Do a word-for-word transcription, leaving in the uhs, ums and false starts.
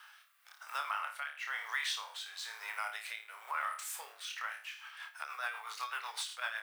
The manufacturing resources in the United Kingdom were at full stretch, and there was little spare